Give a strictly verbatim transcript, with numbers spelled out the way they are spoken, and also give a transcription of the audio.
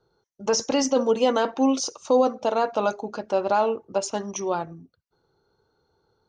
Després de morir a Nàpols fou enterrat a la cocatedral de Sant Joan.